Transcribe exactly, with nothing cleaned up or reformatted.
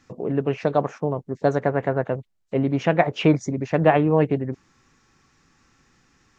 اللي بيشجع برشلونه كذا كذا كذا كذا، اللي بيشجع تشيلسي، اللي بيشجع يونايتد، اللي